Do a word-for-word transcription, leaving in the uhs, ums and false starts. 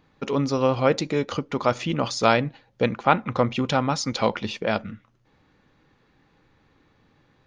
wird unsere heutige Kryptographie noch sein, wenn Quantencomputer massentauglich werden?